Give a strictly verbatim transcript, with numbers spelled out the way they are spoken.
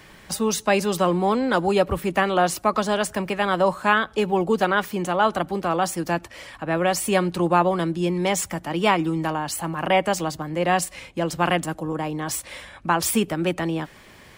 Diversos països del món, avui aprofitant les poques hores que em queden a Doha, he volgut anar fins a l'altra punta de la ciutat a veure si em trobava un ambient més qatarià, lluny de les samarretes, les banderes i els barrets de coloraines. Balsi també tenia